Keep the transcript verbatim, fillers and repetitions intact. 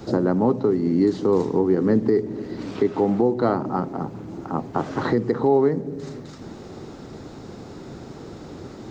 A la moto, y eso obviamente que convoca a, a, a, a gente joven